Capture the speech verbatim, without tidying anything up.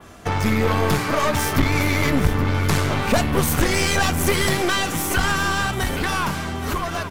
Ti oprostim kad pustina si me